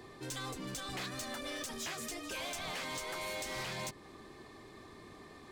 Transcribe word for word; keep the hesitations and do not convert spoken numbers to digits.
No, no, I'll never trust again.